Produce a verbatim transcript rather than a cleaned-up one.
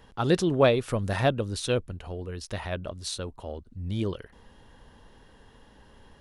A little way from the head of the serpent holder is the head of the so-called kneeler.